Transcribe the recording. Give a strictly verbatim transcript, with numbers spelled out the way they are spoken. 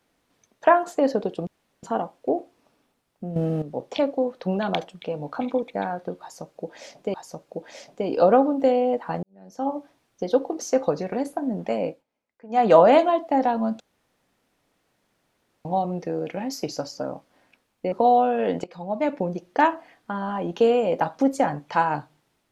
프랑스에서도 좀 살았고, 음, 뭐 태국, 동남아 쪽에 뭐 캄보디아도 갔었고, 네, 갔었고, 네, 여러 군데 다니면서 이제 조금씩 거주를 했었는데, 그냥 여행할 때랑은 경험들을 할 수 있었어요. 그걸 이제 경험해 보니까, 아, 이게 나쁘지 않다.